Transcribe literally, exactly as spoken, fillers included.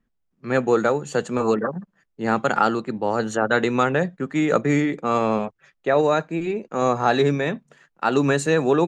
मैं बोल रहा हूँ, सच में बोल रहा हूँ। यहाँ पर आलू की बहुत ज्यादा डिमांड है, क्योंकि अभी अ, क्या हुआ कि अ, हाल ही में आलू में से वो लोग